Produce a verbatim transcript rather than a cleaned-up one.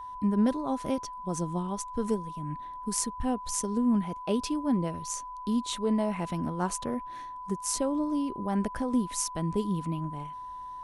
In the middle of it was a vast pavilion, whose superb saloon had eighty windows, each window having a lustre, lit solely when the Caliph spent the evening there.